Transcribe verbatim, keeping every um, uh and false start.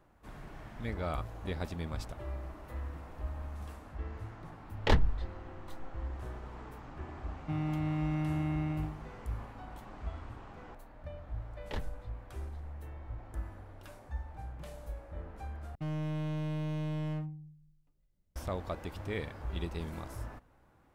芽が出始めました。草を買ってきて入れてみます。